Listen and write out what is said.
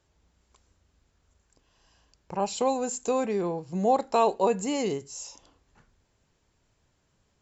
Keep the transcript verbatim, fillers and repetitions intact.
прошел в историю в mortal о девять